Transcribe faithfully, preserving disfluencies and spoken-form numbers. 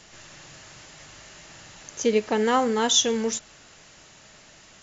телеканал наше мужское